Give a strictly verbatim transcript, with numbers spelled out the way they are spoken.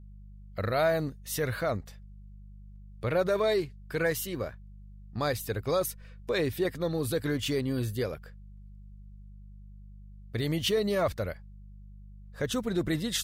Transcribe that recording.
Райан Серхант. «Продавай красиво». Мастер-класс по эффектному заключению сделок. Примечание автора. Хочу предупредить, что